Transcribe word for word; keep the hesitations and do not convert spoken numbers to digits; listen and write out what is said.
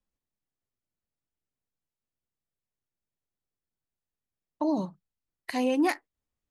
Oh, kayaknya